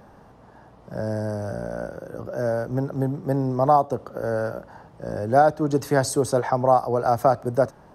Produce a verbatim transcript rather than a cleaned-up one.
من من من مناطق لا توجد فيها السوسة الحمراء والآفات بالذات